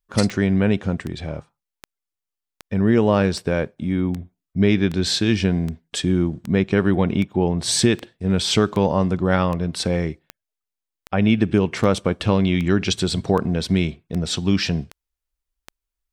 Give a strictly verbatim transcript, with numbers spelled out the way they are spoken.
country and many countries have, and realize that you made a decision to make everyone equal and sit in a circle on the ground and say, I need to build trust by telling you you're just as important as me in the solution.